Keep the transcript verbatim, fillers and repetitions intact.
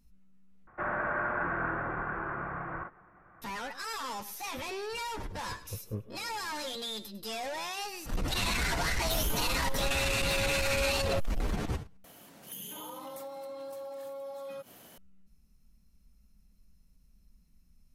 Found all seven notebooks. Now all you need to do is get out while you still can.